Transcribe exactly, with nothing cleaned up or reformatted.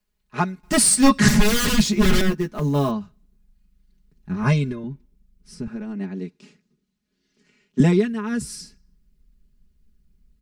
عم تسلك خارج إرادة الله، عينه سهرانة عليك. لا ينعس